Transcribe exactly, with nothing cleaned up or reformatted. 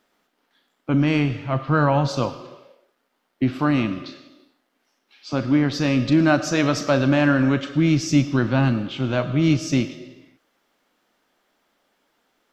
But may our prayer also be framed so that we are saying, do not save us by the manner in which we seek revenge or that we seek